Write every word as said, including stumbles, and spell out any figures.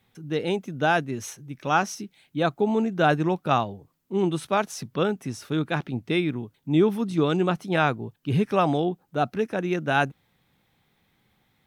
de entidades de classe e a comunidade local. Um dos participantes foi o carpinteiro Nilvo Dione Martinhago, que reclamou da precariedade